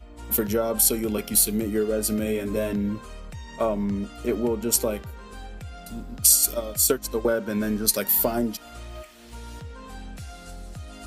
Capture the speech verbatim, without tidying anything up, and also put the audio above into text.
for jobs. So you like you submit your resume, and then um, it will just like uh, search the web and then just like find